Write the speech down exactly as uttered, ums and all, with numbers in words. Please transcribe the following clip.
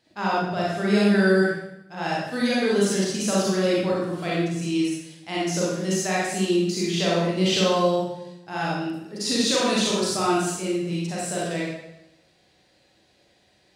Uh, but for younger, uh, for younger listeners, T cells are really important for fighting disease. And so for this vaccine to show initial, um, to show initial response in the test subject,